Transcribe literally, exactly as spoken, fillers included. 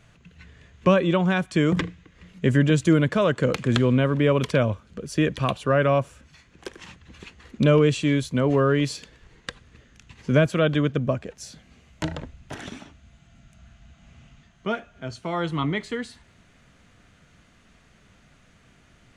But you don't have to if you're just doing a color coat, because you'll never be able to tell. But see, it pops right off. No issues, no worries. So that's what I do with the buckets. But as far as my mixers,